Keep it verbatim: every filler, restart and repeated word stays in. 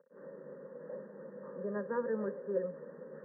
динозавры мультфильм